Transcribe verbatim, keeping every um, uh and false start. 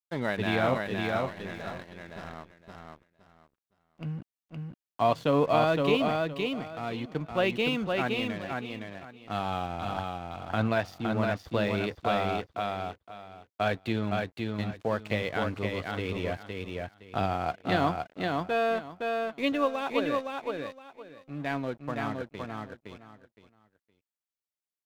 right video, now, right video, now, video, internet, internet, internet. Also, uh, also, gaming. Uh, gaming. Uh, you can play uh, games play on, game the internet, on the internet. Uh, uh, unless you want to play, play uh, uh, uh, Doom, uh, Doom in four K on Google Stadia. Stadia. Uh, you know, uh, you know, uh, uh, you can do a lot. You can do a lot with it. Download pornography. Download pornography.